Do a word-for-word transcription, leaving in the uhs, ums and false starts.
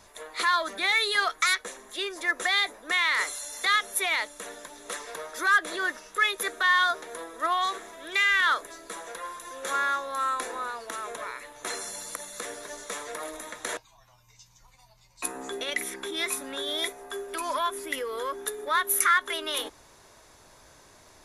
How dare you act gingerbread man? That's it! Drag your principal room now! Wow, wow, wow, wow, wow. Excuse me, two of you, what's happening?